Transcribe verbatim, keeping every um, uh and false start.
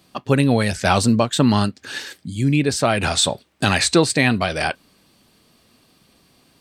putting away a thousand bucks a month. You need a side hustle. And I still stand by that.